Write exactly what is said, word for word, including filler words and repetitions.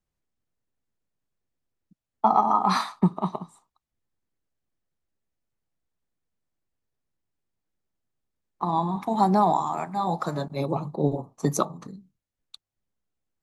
哦，哦，哇，那我那我可能没玩过这种的。